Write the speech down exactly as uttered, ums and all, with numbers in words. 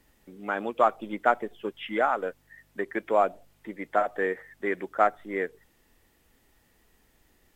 mai mult o activitate socială decât o activitate de educație